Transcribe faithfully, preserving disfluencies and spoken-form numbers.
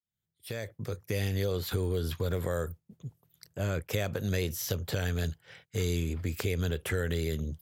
Jack McDaniels, who was one of our uh, cabin mates sometime, and he became an attorney and